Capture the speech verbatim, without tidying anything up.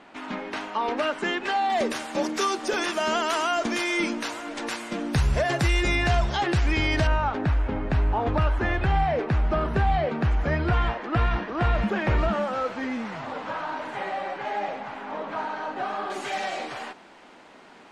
On va s'aimer pour toute la vie. Et dis-le, elle vit là. On va s'aimer, danser, c'est là, là, là, c'est la vie. On va s'aimer, on va danser.